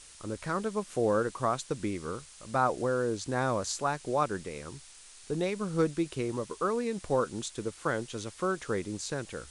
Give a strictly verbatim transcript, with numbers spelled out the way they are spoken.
On the account of a ford across the Beaver, about where is now a slack water dam, the neighborhood became of early importance to the French as a fur trading center.